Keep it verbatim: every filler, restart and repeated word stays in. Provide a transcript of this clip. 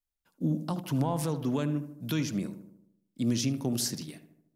O automóvel do ano dois mil. Imagine como seria.